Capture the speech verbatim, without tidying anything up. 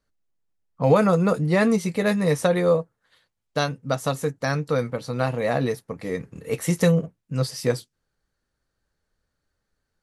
O bueno, no, ya ni siquiera es necesario tan, basarse tanto en personas reales, porque existen, no sé si has